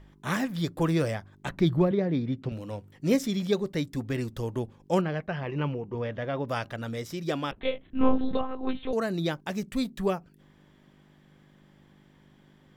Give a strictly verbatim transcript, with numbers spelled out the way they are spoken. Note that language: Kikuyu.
athiĩ kũrĩoya akĩigua rĩarĩ iritũ mũno. Nĩeciririe gũte itumbĩ rĩu tondũ onaga ta harĩ na mũndũ wendaga gũthaka na meciria make no thutha wa gwĩcũrania agĩtua itua